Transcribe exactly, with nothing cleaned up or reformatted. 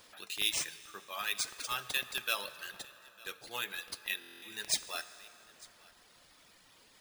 application provides content development, deployment, and maintenance platform.